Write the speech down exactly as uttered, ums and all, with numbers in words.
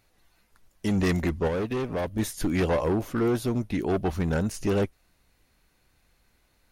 In dem Gebäude war bis zu ihrer Auflösung die Oberfinanzdirektion